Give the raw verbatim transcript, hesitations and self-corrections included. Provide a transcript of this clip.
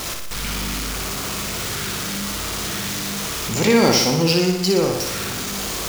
Врешь, он уже идет.